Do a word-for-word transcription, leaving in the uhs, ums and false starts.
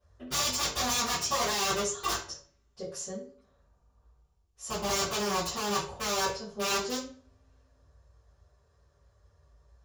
That is hot, Dixon. Said Bob in a tone of quiet avoidance.